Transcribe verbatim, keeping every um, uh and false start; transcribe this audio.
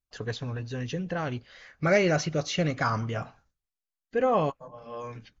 che sono le zone centrali, magari la situazione cambia, però